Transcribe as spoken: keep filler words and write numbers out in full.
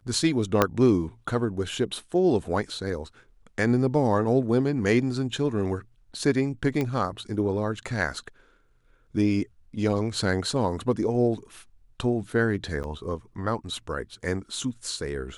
The sea was dark blue, covered with ships full of white sails, and in the barn old women, maidens, and children were sitting picking hops into a large cask. The young sang songs, but the old told fairy tales of mountain sprites and soothsayers.